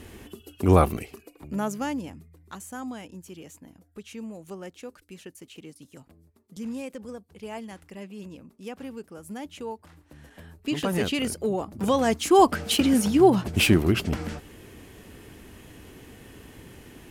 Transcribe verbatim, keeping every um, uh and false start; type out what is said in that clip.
Главный. Название, а самое интересное, почему волочок пишется через «ё». Для меня это было реально откровением. Я привыкла, значок пишется ну, через «о», да. Волочок через «ё». Еще и вышний.